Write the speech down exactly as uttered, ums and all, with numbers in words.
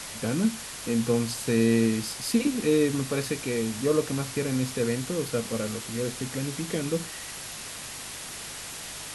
mexicana. Entonces, sí, eh, me parece que yo lo que más quiero en este evento, o sea, para lo que yo estoy planificando,